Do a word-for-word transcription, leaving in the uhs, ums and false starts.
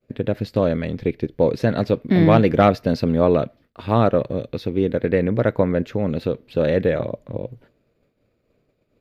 Det där förstår jag mig inte riktigt på. Sen alltså mm. en vanlig gravsten som ju alla har och, och så vidare, det är nu bara konventioner, så, så är det och, och